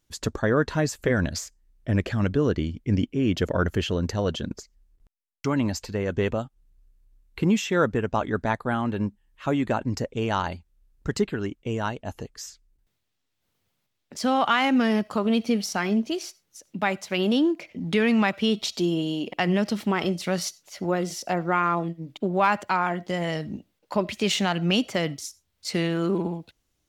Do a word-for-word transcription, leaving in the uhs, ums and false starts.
to prioritize fairness and accountability in the age of artificial intelligence. Joining us today, Abeba, can you share a bit about your background and how you got into A I, particularly A I ethics? So I am a cognitive scientist by training. During my PhD, a lot of my interest was around what are the computational methods to